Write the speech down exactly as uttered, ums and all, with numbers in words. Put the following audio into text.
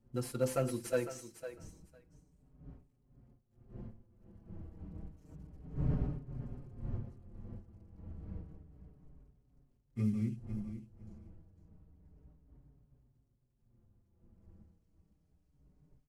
Dass du das dann so zeigst. So zeigst. Mhm, mhm.